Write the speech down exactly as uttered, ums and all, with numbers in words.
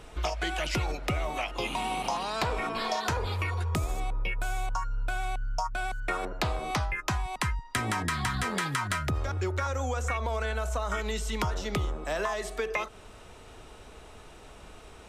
Papi cachorro belga. Eu quero essa morena sarrando em cima de mim. Ela é espetacular.